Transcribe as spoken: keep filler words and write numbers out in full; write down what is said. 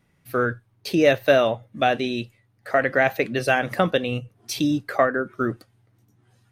for T F L by the cartographic design company T. Carter Group.